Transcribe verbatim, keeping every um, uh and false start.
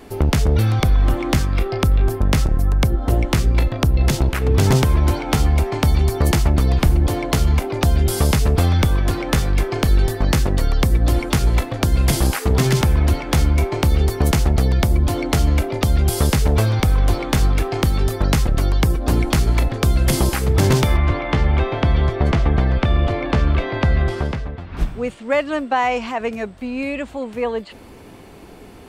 With Redland Bay having a beautiful village